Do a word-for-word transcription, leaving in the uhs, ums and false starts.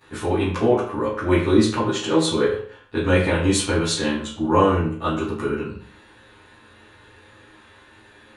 Before Import Corrupt weeklies published elsewhere that make our newspaper stands groan under the burden.